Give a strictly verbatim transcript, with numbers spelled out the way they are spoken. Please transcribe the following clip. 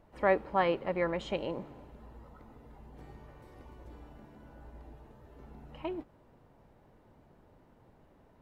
throat plate of your machine. Okay.